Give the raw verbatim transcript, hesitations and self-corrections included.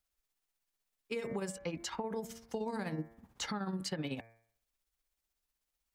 It was a total foreign term to me.